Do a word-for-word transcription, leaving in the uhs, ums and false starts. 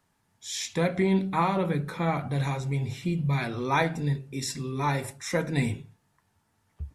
Stepping out of a car that has been hit by lightning is life-threatening.